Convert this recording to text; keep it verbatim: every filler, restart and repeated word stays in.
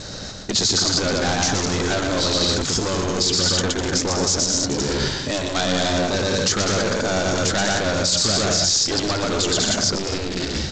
It just comes out naturally. I don't know, like the flow, the structure makes a lot of sense. And my uh, the, the track, uh, track uh, Stress is one of those tracks.